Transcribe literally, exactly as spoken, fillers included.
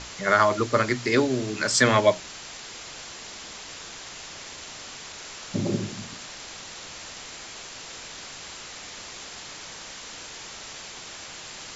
يعني انا هقول لكم انا جبت ايه ونقسمها مع بعض.